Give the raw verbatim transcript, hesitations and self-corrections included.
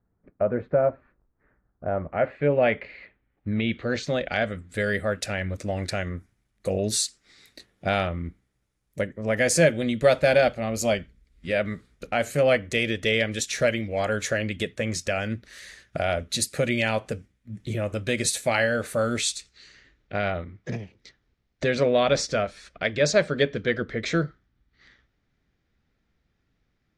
other stuff. Um, I feel like me personally, I have a very hard time with long-time goals. Um, like, like I said, when you brought that up and I was like, yeah, I feel like day to day, I'm just treading water, trying to get things done. Uh, just putting out the, you know, the biggest fire first. Um, there's a lot of stuff. I guess I forget the bigger picture.